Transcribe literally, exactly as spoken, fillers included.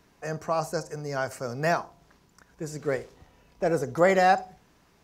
and processed in the iPhone. Now, this is great. That is a great app.